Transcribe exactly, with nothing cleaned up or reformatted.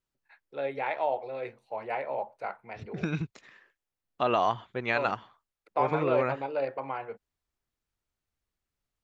เลยย้ายออกเลยขอย้ายออกจากแมนยู อ๋อเหรอเป็นเอองั้นเหรอโอ้ตอนนั้นเลยตอเพิ่งรู้นะนนั้นเลยประมาณแบบ